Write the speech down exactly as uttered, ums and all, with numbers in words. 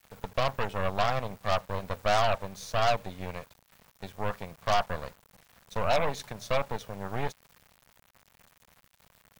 that the bumpers are aligning properly and the valve inside the unit is working properly. So always consult this when you're re